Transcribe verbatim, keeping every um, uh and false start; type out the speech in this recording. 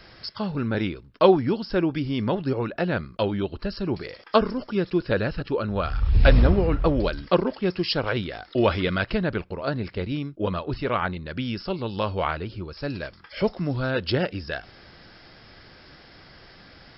يسقاه المريض أو يغسل به موضع الألم أو يغتسل به. الرقية ثلاثة أنواع. النوع الأول الرقية الشرعية، وهي ما كان بالقرآن الكريم وما أثر عن النبي صلى الله عليه وسلم. حكمها جائزة.